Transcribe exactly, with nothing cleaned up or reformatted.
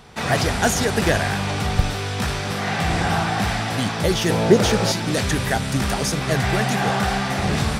Raja Asia Tenggara di Asian Mitsubishi Electric Cup dua ribu dua puluh empat.